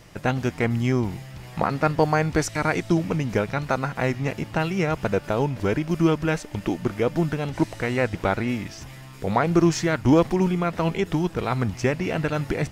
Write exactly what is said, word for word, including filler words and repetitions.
datang ke Camp Nou. Mantan pemain Pescara itu meninggalkan tanah airnya Italia pada tahun dua ribu dua belas untuk bergabung dengan klub kaya di Paris. Pemain berusia dua puluh lima tahun itu telah menjadi andalan P S